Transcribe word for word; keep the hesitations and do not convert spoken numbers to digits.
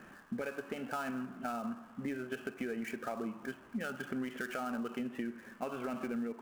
But at the same time, um, these are just a few that you should probably just, you know, do some research on and look into. I'll just run through them real quick.